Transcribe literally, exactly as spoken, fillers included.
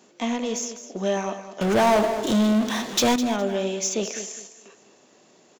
Alice will arrive in January sixth.